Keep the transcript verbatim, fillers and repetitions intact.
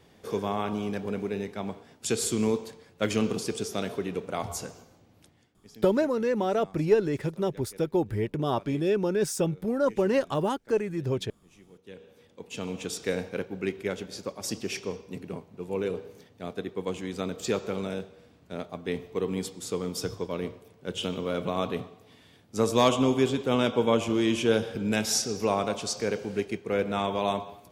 chování nebo nebude někam přesunut, takže on prostě přestane chodit do práce. તમે મને મારા પ્રિય લેખકના પુસ્તકો ભેટમાં આપીને મને સંપૂર્ણપણે અવાક કરી દીધો છે. občanů České republiky a že by si to asi těžko někdo dovolil. Já tedy považuji za nepřijatelné, aby podobným způsobem se chovali členové vlády. Za zvlášť neuvěřitelné považuji, že dnes vláda České republiky projednávala